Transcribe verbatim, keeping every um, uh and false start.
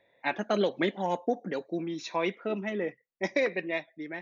อา ถ้าตลกไม่พอปุ๊บ เดี๋ยวกูมี ชอยซ์ เพิ่มให้เลย เป็นไง ดีไหม?